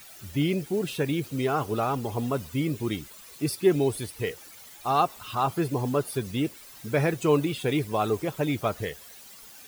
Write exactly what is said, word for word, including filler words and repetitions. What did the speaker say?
दीनपुर शरीफ मियाँ गुलाम मोहम्मद दीनपुरी इसके मोसिस थे। आप हाफिज मोहम्मद सिद्दीक बहरचोंडी शरीफ वालों के खलीफा थे।